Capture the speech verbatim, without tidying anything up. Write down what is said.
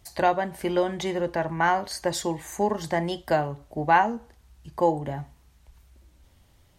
Es troben filons hidrotermals de sulfurs de níquel, cobalt i coure.